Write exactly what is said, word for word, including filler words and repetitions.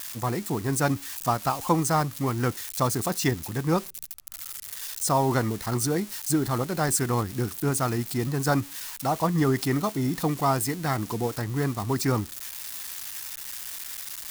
và lợi ích của nhân dân và tạo không gian, nguồn lực cho sự phát triển của đất nước. Sau gần một tháng rưỡi, dự thảo luật đất đai sửa đổi được đưa ra lấy ý kiến nhân dân, đã có nhiều ý kiến góp ý thông qua diễn đàn của Bộ Tài nguyên và Môi trường.